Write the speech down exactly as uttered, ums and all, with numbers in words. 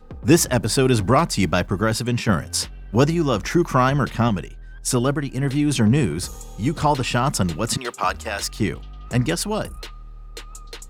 This episode is brought to you by Progressive Insurance. Whether you love true crime or comedy, celebrity interviews or news, you call the shots on what's in your podcast queue. And guess what?